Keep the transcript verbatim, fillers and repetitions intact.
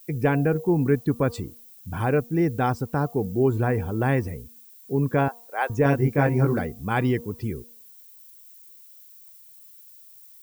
अलेक्जान्डरको मृत्युपछि भारतले दासताको बोझलाई हल्लाए झैं उनका राज्याधिकारीहरूलाई मारिएको थियो।